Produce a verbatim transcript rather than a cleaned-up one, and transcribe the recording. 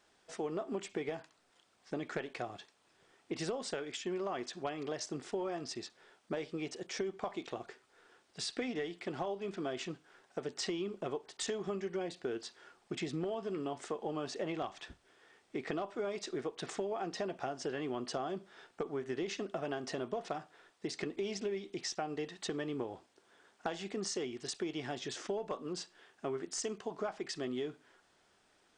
therefore not much bigger than a credit card. It is also extremely light, weighing less than four ounces, making it a true pocket clock. The Speedy can hold the information of a team of up to two hundred racebirds, which is more than enough for almost any loft. It can operate with up to four antenna pads at any one time, but with the addition of an antenna buffer, this can easily be expanded to many more. As you can see, the Speedy has just four buttons, and with its simple graphics menu,